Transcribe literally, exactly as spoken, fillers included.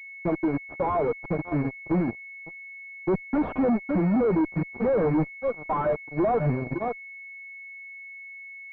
something solid, something deep. The Christian community today is by loving,